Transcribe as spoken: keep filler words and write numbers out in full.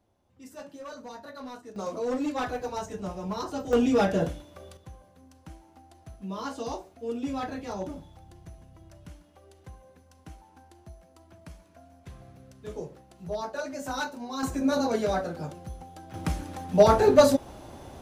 इसका केवल वाटर का मास कितना होगा? ओनली वाटर का मास कितना होगा? Mass of only water, mass of only water क्या होगा? देखो बॉटल के साथ मास कितना था भैया वाटर का? Bottle plus